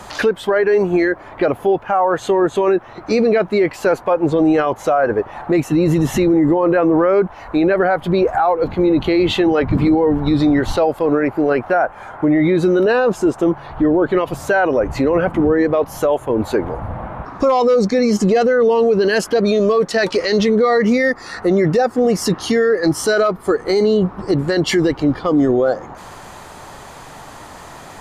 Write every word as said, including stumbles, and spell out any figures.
clips right in here, got a full power source on it, even got the access buttons on the outside of it. Makes it easy to see when you're going down the road, and you never have to be out of communication like if you were using your cell phone or anything like that. When you're using the nav system, you're working off a satellite, so you don't have to worry about cell phone signal. Put all those goodies together along with an S W Motec engine guard here, and you're definitely secure and set up for any adventure that can come your way.